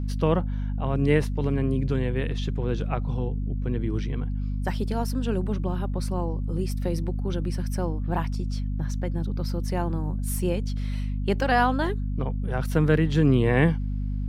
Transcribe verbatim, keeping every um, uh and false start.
store, ale dnes podľa mňa nikto nevie ešte povedať, že ako ho úplne využijeme. Zachytila som, že Ľuboš Blaha poslal list Facebooku, že by sa chcel vrátiť naspäť na túto sociálnu sieť. Je to reálne? No, ja chcem veriť, že nie.